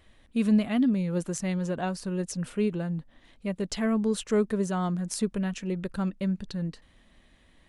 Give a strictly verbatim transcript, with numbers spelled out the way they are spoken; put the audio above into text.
Even the enemy was the same as at Austerlitz and Friedland, yet the terrible stroke of his arm had supernaturally become impotent.